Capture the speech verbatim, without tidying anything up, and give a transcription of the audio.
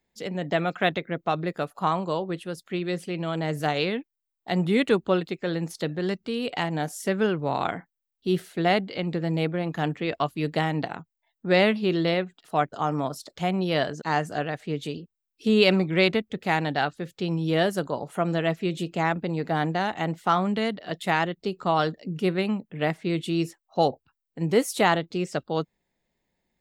in the Democratic Republic of Congo, which was previously known as Zaire. And due to political instability and a civil war, he fled into the neighboring country of Uganda, where he lived for almost ten years as a refugee. He emigrated to Canada fifteen years ago from the refugee camp in Uganda and founded a charity called Giving Refugees Hope. And this charity supports